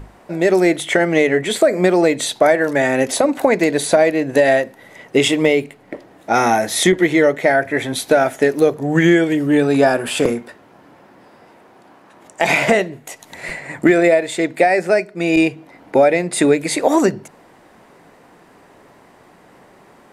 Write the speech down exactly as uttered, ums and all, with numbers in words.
Middle-aged Terminator, just like middle-aged Spider-Man, at some point they decided that they should make uh, superhero characters and stuff that look really, really out of shape. And really out of shape guys like me bought into it. You see all the